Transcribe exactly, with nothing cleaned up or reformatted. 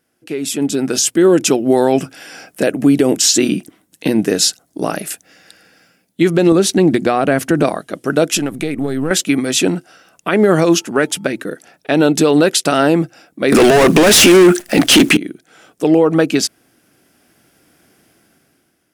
Implications in the spiritual world that we don't see in this life. You've been listening to God After Dark, a production of Gateway Rescue Mission. I'm your host, Rex Baker, and until next time, may the Lord bless you and keep you. The Lord make His